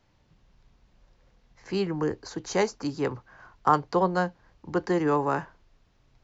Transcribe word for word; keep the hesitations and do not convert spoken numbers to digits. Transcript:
фильмы с участием антона ботырева